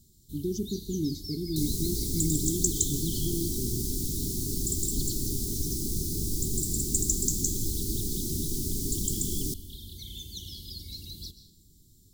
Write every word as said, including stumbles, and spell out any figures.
Dos apartaments per a vehicles al Museu dels Ferrers de la Torre.